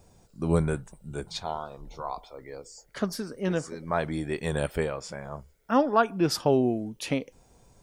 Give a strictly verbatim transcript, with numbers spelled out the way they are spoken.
when the the chime drops, I guess. Because it's N F L. It might be the N F L sound. I don't like this whole chant.